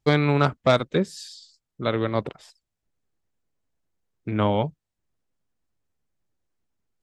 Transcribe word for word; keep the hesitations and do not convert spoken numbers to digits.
en unas partes, largo en otras. No,